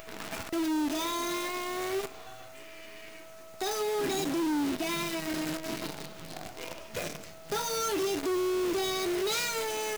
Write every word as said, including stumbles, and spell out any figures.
दुंगा तोड़ दूंगा तोड़ दूंगा मैं